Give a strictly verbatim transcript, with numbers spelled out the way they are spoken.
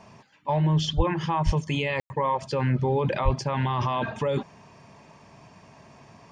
Almost one-half of the aircraft on board Altamaha broke